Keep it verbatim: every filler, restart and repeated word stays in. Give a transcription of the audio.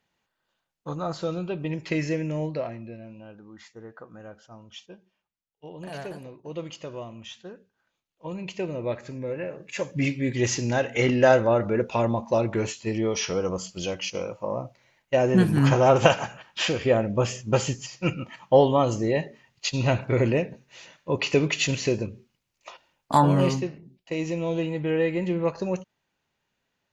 Ondan sonra da benim teyzemin oğlu da aynı dönemlerde bu işlere ka- merak salmıştı. O, onun Evet. kitabını, o da bir kitabı almıştı. Onun kitabına baktım böyle. Çok büyük büyük resimler, eller var, böyle parmaklar gösteriyor. Şöyle basılacak, şöyle falan. Ya Hı dedim bu hı. kadar da yani basit, basit olmaz diye içimden böyle o kitabı küçümsedim. Sonra işte Anladım. teyzemin oğlu yine bir araya gelince bir baktım o